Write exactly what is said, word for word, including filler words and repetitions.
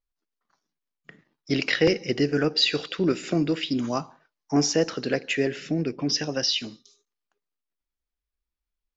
Il crée et développe surtout le Fonds dauphinois, ancêtre de l'actuel Fonds de conservation.